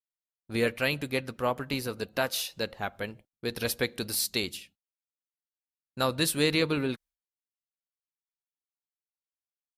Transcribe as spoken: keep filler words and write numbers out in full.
We are trying to get the properties of the touch that happened with respect to the stage. Now this variable will